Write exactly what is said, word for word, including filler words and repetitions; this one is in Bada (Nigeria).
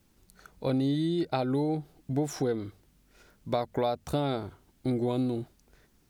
Oni alo bofuem ba kloatran nguanu